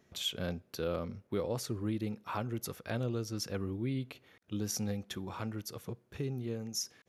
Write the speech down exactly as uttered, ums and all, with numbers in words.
And um, we're also reading hundreds of analyses every week, listening to hundreds of opinions,